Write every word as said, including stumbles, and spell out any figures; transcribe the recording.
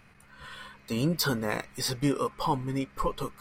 The Internet is built upon many protocols.